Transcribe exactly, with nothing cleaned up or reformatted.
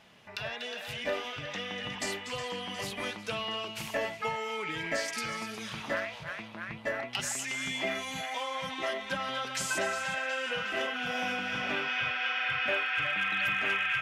And if your head explodes with dark forebodings too, I see you on the dark side of the moon.